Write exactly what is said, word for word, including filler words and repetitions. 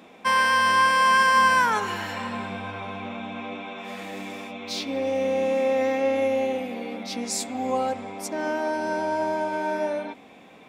Change is what time